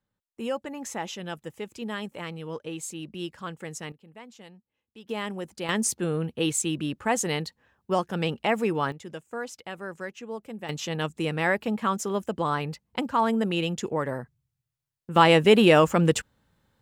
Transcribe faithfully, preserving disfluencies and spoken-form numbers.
The opening session of the fifty-ninth Annual A C B Conference and Convention began with Dan Spoon, A C B President, welcoming everyone to the first ever virtual convention of the American Council of the Blind and calling the meeting to order. Via video from the